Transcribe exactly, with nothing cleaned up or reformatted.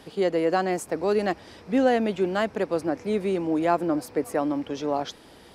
dvije hiljade jedanaeste. godine bila je među najprepoznatljivijim u javnom specijalnom tužilaštvu.